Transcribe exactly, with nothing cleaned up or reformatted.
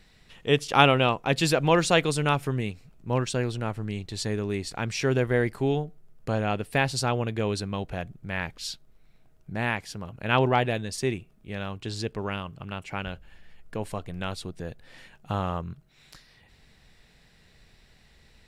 It's, I don't know. I just, motorcycles are not for me. Motorcycles are not for me, to say the least. I'm sure they're very cool, but uh, the fastest I want to go is a moped, max. Maximum. And I would ride that in the city, you know, just zip around. I'm not trying to go fucking nuts with it. Um,